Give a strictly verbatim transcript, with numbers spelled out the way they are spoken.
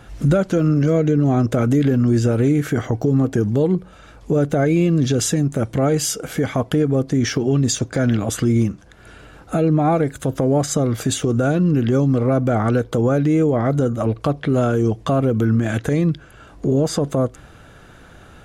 ذات يعلن عن تعديل وزاري في حكومة الظل وتعيين جاسينتا برايس في حقيبة شؤون السكان الأصليين. المعارك تتواصل في السودان لليوم الرابع على التوالي، وعدد القتلى يقارب المئتين، ووسط